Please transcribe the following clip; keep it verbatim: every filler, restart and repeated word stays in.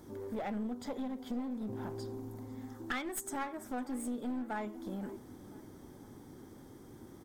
wie eine Mutter ihre Kinder lieb hat. Eines Tages wollte sie in den Wald gehen.